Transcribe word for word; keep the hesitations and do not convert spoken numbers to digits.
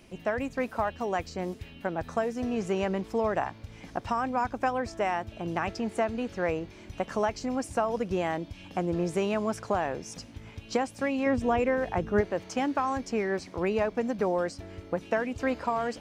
a thirty-three car collection from a closing museum in Florida. Upon Rockefeller's death in nineteen seventy-three, the collection was sold again and the museum was closed. Just three years later, a group of ten volunteers reopened the doors with thirty-three cars